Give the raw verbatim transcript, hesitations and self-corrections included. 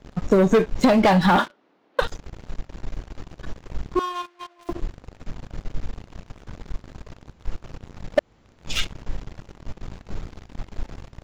是不是香港好？